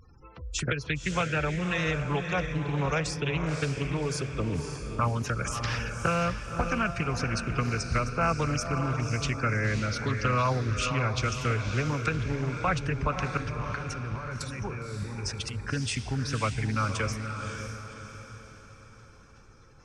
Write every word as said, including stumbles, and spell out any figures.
și perspectiva de a rămâne blocat într-un oraș străin pentru două săptămâni. Am înțeles. Uh, poate n-ar fi rău să discutăm despre asta. Bănuiesc că mulți dintre cei care ne ascultă au și această dilemă. Pentru Paște, poate pentru vacanță de vară, tu n-ai de unde să știi când și cum se va termina această